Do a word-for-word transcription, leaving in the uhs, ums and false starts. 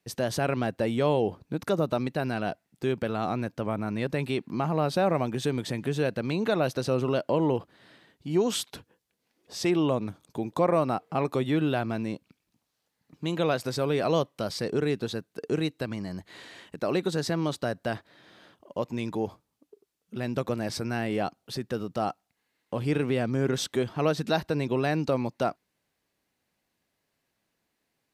sitä särmää, että jou, nyt katsotaan mitä näillä tyypeillä on annettavana, niin jotenkin mä haluan seuraavan kysymyksen kysyä, että minkälaista se on sulle ollut just silloin, kun korona alkoi jylläämään, niin minkälaista se oli aloittaa se yritys, että yrittäminen, että oliko se semmoista, että oot niinku lentokoneessa näin ja sitten tota, on hirviä myrsky, haluaisit lähteä niinku lentoon, mutta